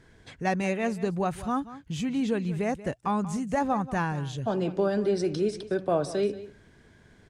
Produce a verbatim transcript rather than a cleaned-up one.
La mairesse de Bois-Franc, Julie Jolivette, en dit davantage. On n'est pas une des églises qui peut passer